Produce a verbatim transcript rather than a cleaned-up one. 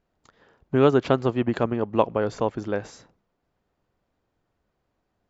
because the chance of you becoming a block by yourself is less.